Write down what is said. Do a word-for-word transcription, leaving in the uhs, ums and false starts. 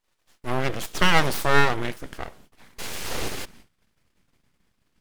Alright, just turn on the fire and make the cup.